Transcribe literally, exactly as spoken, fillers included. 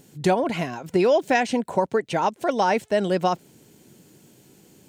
Don't have the old-fashioned corporate job for life, then live off